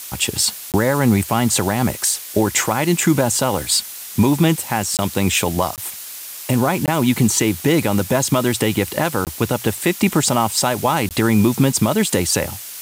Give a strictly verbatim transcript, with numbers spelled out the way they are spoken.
watches, rare and refined ceramics, or tried and true bestsellers, Movement has something she'll love. And right now you can save big on the best Mother's Day gift ever with up to fifty percent off site-wide during Movement's Mother's Day sale.